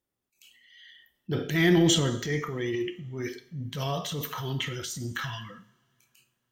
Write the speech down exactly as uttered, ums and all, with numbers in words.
The panels are decorated with dots of contrasting color.